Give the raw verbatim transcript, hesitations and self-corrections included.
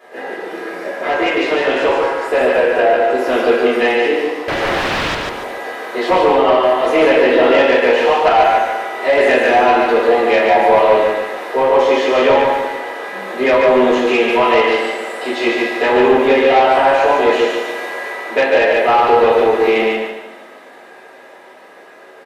Hát én is nagyon sok szeretettel köszöntök mindenkit. És valóban az élet egy olyan érdekes határ helyzetre állított engem avval, hogy orvos is vagyok, diakónusként van egy kicsit teológiai látásom, és beteg látogatóként